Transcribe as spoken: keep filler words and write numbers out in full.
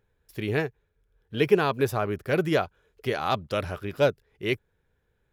free ہیں، لیکن آپ نے ثابت کر دیا کہ آپ درحقیقت ایک